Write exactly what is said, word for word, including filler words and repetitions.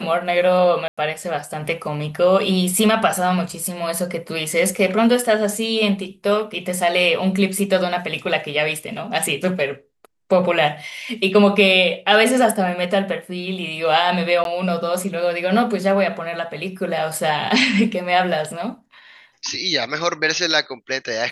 Humor negro me parece bastante cómico y sí me ha pasado muchísimo eso que tú dices, que de pronto estás así en TikTok y te sale un clipcito de una película que ya viste, ¿no? Así, súper popular. Y como que a veces hasta me meto al perfil y digo, ah, me veo uno o dos y luego digo, no, pues ya voy a poner la película, o sea, ¿de qué me hablas, no? Sí, ya mejor vérsela completa, ya